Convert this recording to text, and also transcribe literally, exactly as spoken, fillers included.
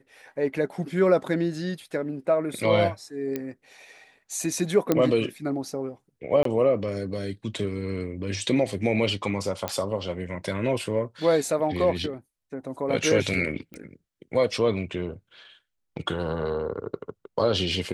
avec la coupure l'après-midi, tu termines tard le soir, Ouais. c'est c'est c'est dur comme Ouais, vie, bah, quoi, j- finalement, serveur. ouais, voilà, bah, bah écoute, euh, bah, justement, en fait, moi, moi j'ai commencé à faire serveur, j'avais vingt et un ans, tu vois. Ouais, ça va J'ai, encore, tu j'ai- vois. T'as t'as encore la ouais, tu vois, pêche. donc, ouais, tu vois, donc, euh, donc euh, voilà, j'ai j'ai fait